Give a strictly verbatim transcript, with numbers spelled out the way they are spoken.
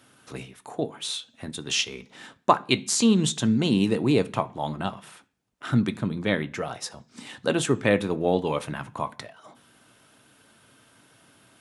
"Of course," answered the shade, "but it seems to me that we have talked long enough. I'm becoming very dry, so let us repair to the Waldorf and have a cocktail."